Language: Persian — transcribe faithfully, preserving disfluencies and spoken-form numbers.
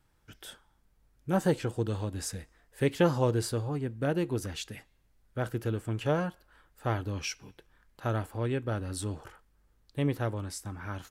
نه فکر خود حادثه، فکر حادثه های بد گذشته. وقتی تلفن کرد فرداش بود، طرفهای بعد از ظهر. نمی توانستم حرف